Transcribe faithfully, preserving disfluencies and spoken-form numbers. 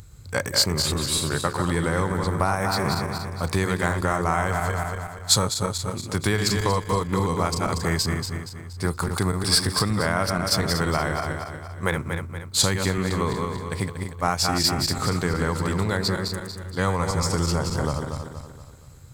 Ja, sådan, som, som jeg godt kunne lide at lave, men som bare ikke sådan, og det jeg vil gerne gøre live. Så, så, så, det er det, jeg ligesom prøver på nu, og bare snart skal se. Det, det, det skal kun være sådan ting, jeg vil live. Men, men, men så igen, du ved, jeg kan ikke bare sige sådan, det er kun det, jeg vil lave, fordi nogle gange så laver man sådan en stille eller